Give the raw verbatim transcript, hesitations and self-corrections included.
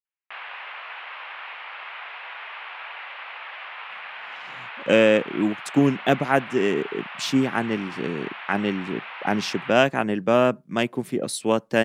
آآ وتكون أبعد آآ شي عن ال عن ال عن الشباك، عن الباب، ما يكون في أصوات تانية